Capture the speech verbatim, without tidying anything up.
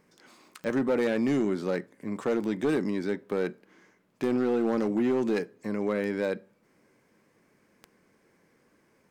everybody I knew was like incredibly good at music, but didn't really want to wield it in a way that